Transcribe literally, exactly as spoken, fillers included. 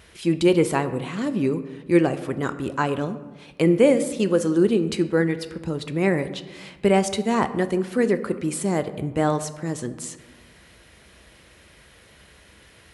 If you did as I would have you, your life would not be idle. In this he was alluding to Bernard's proposed marriage, but as to that nothing further could be said in Belle's presence.